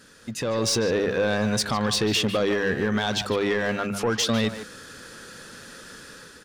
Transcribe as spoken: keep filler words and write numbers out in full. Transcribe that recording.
details uh, uh, in this conversation about your, your magical year, and unfortunately